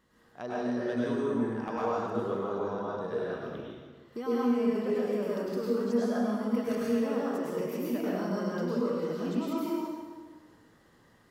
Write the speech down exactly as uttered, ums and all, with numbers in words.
المدلول من عوائد الضر والمواد الغذائية. يعني بالحقيقة دكتور مجاز أن هناك خيارات كثيرة أمام الدول الخليج.